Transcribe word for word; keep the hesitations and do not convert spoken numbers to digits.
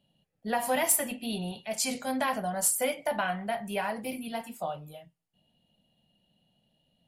La foresta di pini è circondata da una stretta banda di alberi di latifoglie.